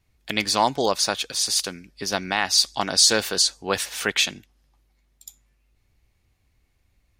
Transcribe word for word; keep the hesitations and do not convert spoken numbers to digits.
An example of such a system is a mass on a surface with friction.